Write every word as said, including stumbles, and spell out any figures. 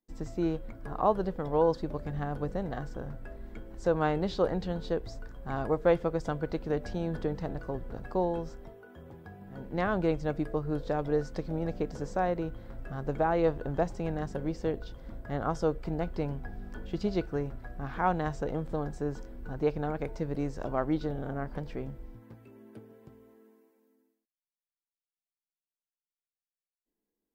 To see uh, all the different roles people can have within NASA. So my initial internships uh, were very focused on particular teams doing technical goals. And now I'm getting to know people whose job it is to communicate to society uh, the value of investing in NASA research and also connecting strategically uh, how NASA influences uh, the economic activities of our region and our country.